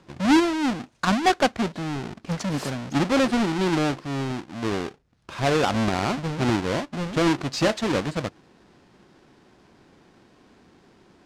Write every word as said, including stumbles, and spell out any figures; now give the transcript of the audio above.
음, 안마 카페도 괜찮을 거라면서요? 일본에서는 이미 뭐 그 뭐 발 안마 네. 하는 거 네. 저는 그 지하철역에서 봤